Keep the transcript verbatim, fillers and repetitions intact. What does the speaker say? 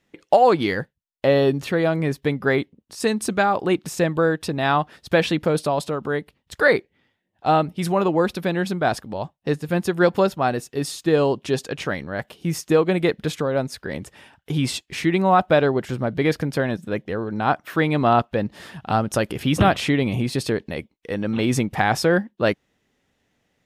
all year. And Trae Young has been great since about late December to now, especially post All-Star break. It's great. Um, he's one of the worst defenders in basketball. His defensive real plus minus is still just a train wreck. He's still going to get destroyed on screens. He's shooting a lot better, which was my biggest concern, is like they were not freeing him up. And um, it's like, if he's not shooting and he's just a, an amazing passer, like